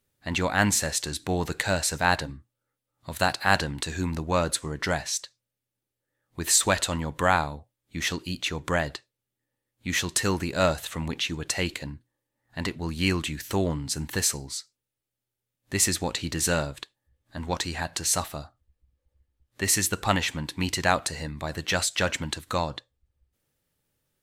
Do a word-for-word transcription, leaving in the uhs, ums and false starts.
and your ancestors bore the curse of Adam, of that Adam to whom the words were addressed. With sweat on your brow you shall eat your bread. You shall till the earth from which you were taken, and it will yield you thorns and thistles. This is what he deserved, and what he had to suffer. This is the punishment meted out to him by the just judgment of God.